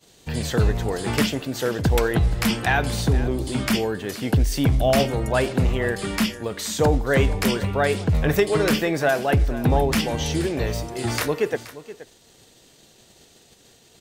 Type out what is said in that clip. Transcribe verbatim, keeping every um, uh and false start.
Conservatory, the kitchen conservatory, absolutely gorgeous. You can see all the light in here, looks so great, it was bright. And I think one of the things that I liked the most while shooting this is look at the, look at the